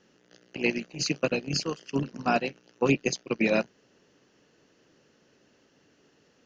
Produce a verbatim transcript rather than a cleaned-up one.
El edificio Paradiso sul Mare hoy es propiedad.